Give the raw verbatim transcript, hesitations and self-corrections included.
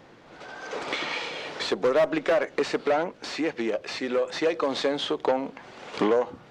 Se podrá aplicar ese plan si, es vía, si, lo, si hay consenso con los